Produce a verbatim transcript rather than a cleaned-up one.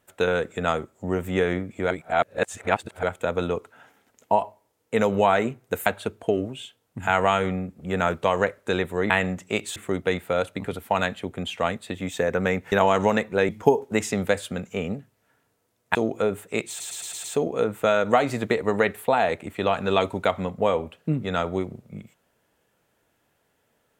to, you know, review. You have, you have to have a look. Uh, in a way, the had to pause our own, you know, direct delivery, and it's through Be First because of financial constraints, as you said. I mean, you know, ironically, put this investment in, sort of, it's sort of uh, raises a bit of a red flag, if you like, in the local government world. Mm. You know, we.